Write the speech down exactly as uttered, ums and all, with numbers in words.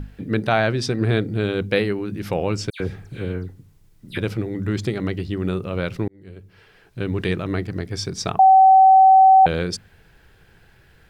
Men der er vi simpelthen øh, bagud i forhold til, øh, hvad er det for nogle løsninger, man kan hive ned, og hvad er det for nogle øh, modeller, man kan, man kan sætte sammen. Øh,